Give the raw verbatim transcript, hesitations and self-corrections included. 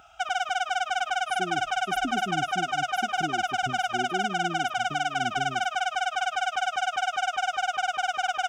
So, just because you can't articulate the principle doesn't mean it's bad and bad.